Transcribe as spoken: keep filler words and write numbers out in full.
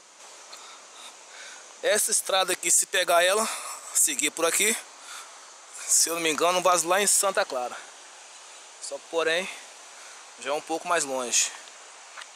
Essa estrada aqui, se pegar ela, seguir por aqui, se eu não me engano, vai lá em Santa Clara. Só que porém, já é um pouco mais longe.